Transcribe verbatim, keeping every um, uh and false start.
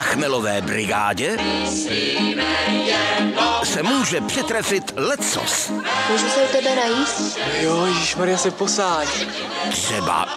Chmelové brigádě se může přitrefit lecos. Můžu se u tebe najíst? Jo, ježišmarja, se posáď. Třeba